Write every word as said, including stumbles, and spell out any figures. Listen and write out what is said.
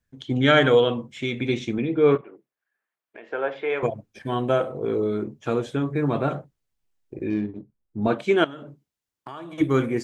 Kimyayla olan şey bileşimini gördüm. Mesela şey var. Şu anda e, çalıştığım firmada e, makinenin hangi bölgesinde